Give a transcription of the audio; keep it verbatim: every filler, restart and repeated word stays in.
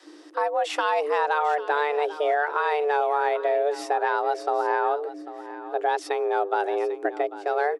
I wish I had our Dinah here. I know I do, said Alice aloud, addressing nobody in particular.